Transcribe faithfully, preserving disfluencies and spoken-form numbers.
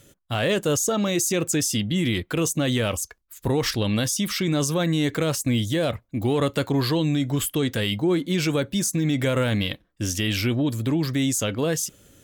А это самое сердце Сибири – Красноярск. В прошлом носивший название Красный Яр, город, окруженный густой тайгой и живописными горами. Здесь живут в дружбе и согласии.